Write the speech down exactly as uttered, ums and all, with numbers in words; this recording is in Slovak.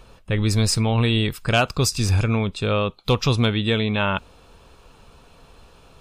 tak by sme si mohli v krátkosti zhrnúť to, čo sme videli na